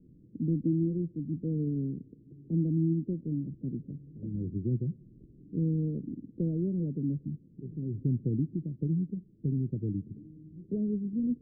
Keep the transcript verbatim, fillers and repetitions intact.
de tener este tipo de andamiento con las tarifas. ¿Hay una decisión ya? Eh, todavía no la tengo. ¿Es una decisión política, técnica, técnica política? Las decisiones